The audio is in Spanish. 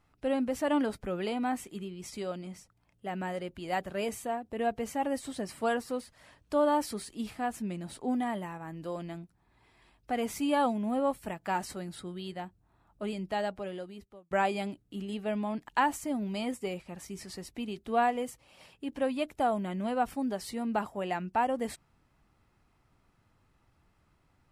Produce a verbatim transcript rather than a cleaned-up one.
Pero empezaron los problemas y divisiones. La Madre Piedad reza, pero a pesar de sus esfuerzos, todas sus hijas menos una la abandonan. Parecía un nuevo fracaso en su vida. Orientada por el obispo Brian E. Livermore, hace un mes de ejercicios espirituales y proyecta una nueva fundación bajo el amparo de su